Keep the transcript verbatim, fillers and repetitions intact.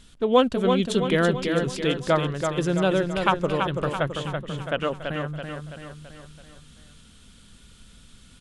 The want of a mutual guarantee in state governments is another capital imperfection of federal plan.